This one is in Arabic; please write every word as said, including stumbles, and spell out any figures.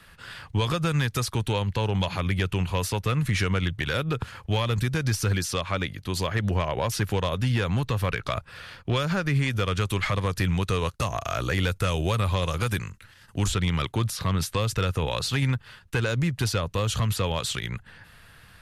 وغدا تسقط أمطار محلية خاصة في شمال البلاد وعلى امتداد السهل الساحلي تصاحبها عواصف رعدية متفرقة. وهذه درجات الحرارة المتوقعة ليلة ونهار غد: أورشليم القدس خمسة عشر ثلاثة وعشرين، تل أبيب تسعة عشر خمسة وعشرين،